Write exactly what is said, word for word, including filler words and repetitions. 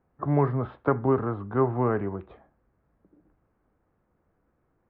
Как можно с тобой разговаривать?